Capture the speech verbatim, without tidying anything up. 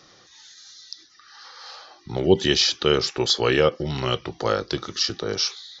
Ну вот я считаю, что своя умная тупая. Ты как считаешь?